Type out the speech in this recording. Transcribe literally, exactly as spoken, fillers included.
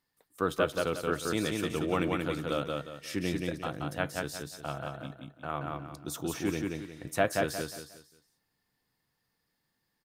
first episode, first scene, they showed the warning because of the shootings in Texas, uh, um, the school shooting in Texas.